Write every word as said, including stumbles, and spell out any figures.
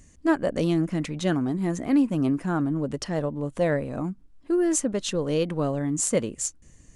Not that the young country gentleman has anything in common with the titled Lothario, who is habitually a dweller in cities.